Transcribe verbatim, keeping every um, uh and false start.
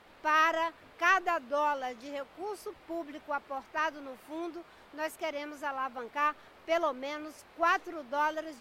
Para cada dólar de recurso público aportado no fundo, nós queremos alavancar pelo menos quatro dólares